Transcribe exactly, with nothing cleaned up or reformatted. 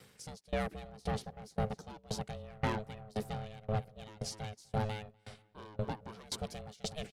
since the European endorsement was the club was like a year old, he was affiliated with the United States swimming, um, but the high school team was just